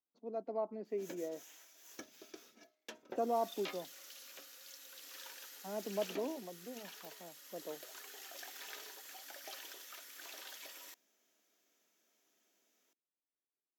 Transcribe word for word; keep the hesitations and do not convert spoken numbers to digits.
बोला तब आपने सही दिया है। चलो आप पूछो। हाँ तो मत दो मत दो। हाँ हाँ बताओ।